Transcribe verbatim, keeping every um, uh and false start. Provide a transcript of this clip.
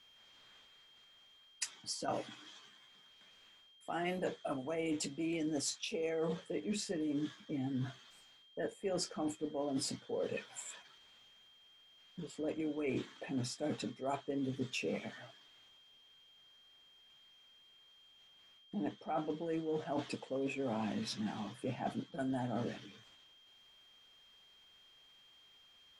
So find a, a way to be in this chair that you're sitting in that feels comfortable and supportive. Just let your weight kind of start to drop into the chair. And it probably will help to close your eyes now if you haven't done that already.